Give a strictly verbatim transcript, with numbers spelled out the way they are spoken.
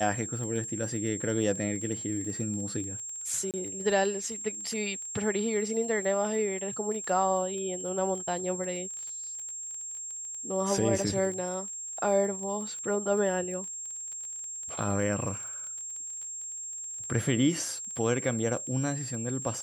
viajes, cosas por el estilo, así que creo que voy a tener que elegir vivir sin música. Sí, literal, si, te, si preferís vivir sin internet vas a vivir descomunicado y en una montaña por ahí. No vas a Sí, poder sí, hacer sí. nada. A ver, vos, pregúntame algo. A ver, ¿preferís poder cambiar una decisión del pasado